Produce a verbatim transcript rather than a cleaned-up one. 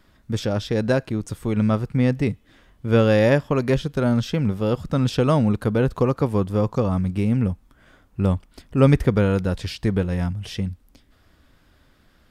בשעה שידע כי הוא צפוי למוות מיידי, והרי היה יכול לגשת אל האנשים, לברך אותן לשלום ולקבל את כל הכבוד וההוקרה המגיעים לו. לא, לא מתקבל על הדעת ששטיבל היה מלשין.